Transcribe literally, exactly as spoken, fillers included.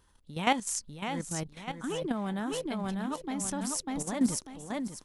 Yes, yes, replied yes. I know enough. I know enough. Help myself splendid, splendid.